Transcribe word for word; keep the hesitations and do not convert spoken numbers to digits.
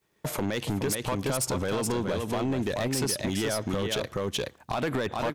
for making this podcast available by funding the Access Media project. Other great podcasts